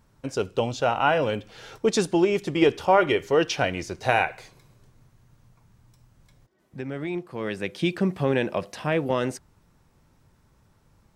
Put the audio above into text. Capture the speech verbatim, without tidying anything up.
of Dongsha Island, which is believed to be a target for a Chinese attack. The Marine Corps is a key component of Taiwan's